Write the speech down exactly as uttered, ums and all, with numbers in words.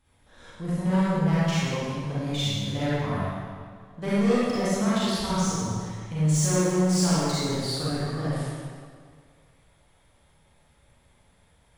with no natural inclination for their part. They lived as much as possible in sylvan solitude of Square Cliff.